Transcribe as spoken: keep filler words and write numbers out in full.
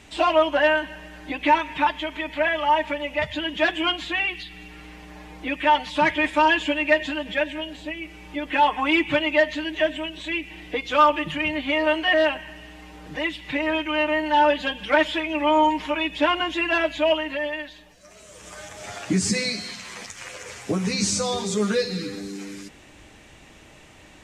Sorrow there. You can't patch up your prayer life when you get to the judgment seat. You can't sacrifice when you get to the judgment seat. You can't weep when you get to the judgment seat. It's all between here and there. This period we're in now is a dressing room for eternity. That's all it is. You see, when these Psalms were written,